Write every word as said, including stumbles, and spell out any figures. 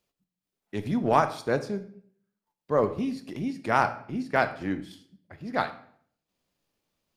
if you watch Stetson, bro, he's he's got he's got juice. He's got